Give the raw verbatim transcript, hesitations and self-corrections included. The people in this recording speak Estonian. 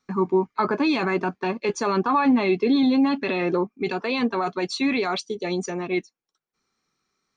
hõbu, aga teie väidate, et seal on tavaline idülliline pereelu, mida täiendavad vaid Süüria arstid ja insenerid.